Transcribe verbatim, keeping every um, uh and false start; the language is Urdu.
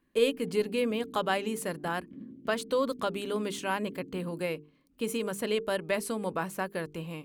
ایک جرگے میں قبائلی سردار پشتود قبیلوں مشران اکٹھے ہو گئے کسی مسئلے پر بحث و مباحثہ کرتے ہیں۔